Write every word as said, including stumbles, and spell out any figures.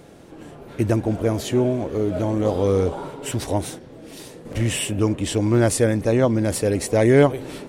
et d'incompréhension euh, dans leur euh, souffrance. Plus donc ils sont menacés à l'intérieur, menacés à l'extérieur,